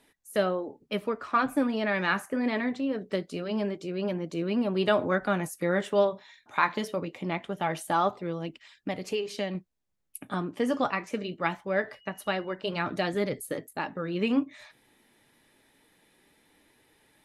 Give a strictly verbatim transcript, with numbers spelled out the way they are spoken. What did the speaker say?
So if we're constantly in our masculine energy of the doing and the doing and the doing, and we don't work on a spiritual practice where we connect with ourselves through like meditation, um, physical activity, breath work, that's why working out does it. It's, it's that breathing.